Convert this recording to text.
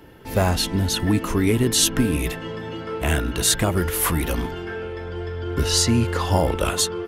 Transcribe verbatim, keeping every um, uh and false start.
vastness, we created speed and discovered freedom. The sea called us,